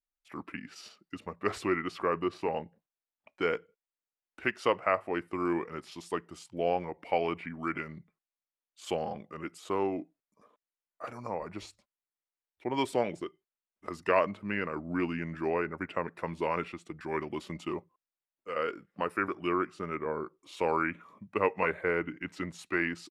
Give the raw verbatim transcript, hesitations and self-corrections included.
masterpiece is my best way to describe this song, that picks up halfway through, and it's just like this long apology-ridden song, and it's so I don't know, I just it's one of those songs that has gotten to me and I really enjoy, and every time it comes on, it's just a joy to listen to. Uh, my favorite lyrics in it are, "Sorry about my head, it's in space.